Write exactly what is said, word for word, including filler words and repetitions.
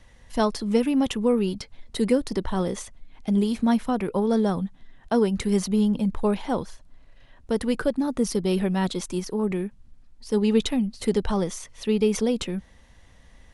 felt very much worried to go to the palace and leave my father all alone, owing to his being in poor health. But we could not disobey Her Majesty's order, so we returned to the palace three days later.